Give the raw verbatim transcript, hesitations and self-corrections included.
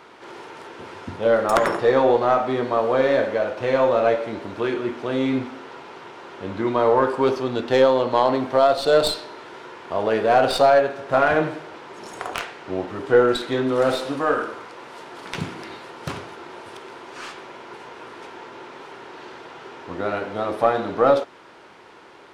There, now the tail will not be in my way. I've got a tail that I can completely clean and do my work with in the tail and mounting process. I'll lay that aside at the time, and we'll prepare to skin the rest of the bird. We're gonna, gonna find the breast.